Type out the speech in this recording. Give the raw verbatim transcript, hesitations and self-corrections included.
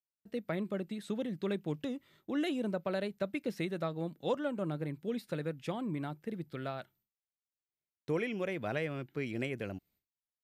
பயன்படுத்தி சுவரில் துளை போட்டு உள்ளே இருந்த பலரை தப்பிக்க செய்ததாகவும் ஓர்லாண்டோ நகரின் போலீஸ் தலைவர் ஜான் மினா தெரிவித்துள்ளார். தொழில்முறை வலையமைப்பு இணையதளம்